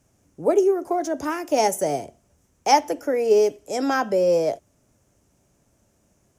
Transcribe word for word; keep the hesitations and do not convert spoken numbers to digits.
Where do you record your podcast at? At the crib, in my bed.